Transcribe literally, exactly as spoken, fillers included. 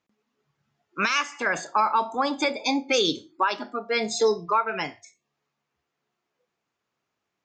Masters are appointed and paid by the provincial government.